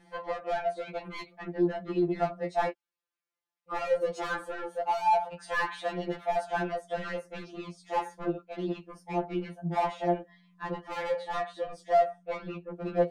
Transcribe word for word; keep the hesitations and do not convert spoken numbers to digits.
The glass can make until the baby of the child. All the chances of extraction in the first trimester is especially stressful, can lead to spontaneous abortion, and the third extraction stress can lead to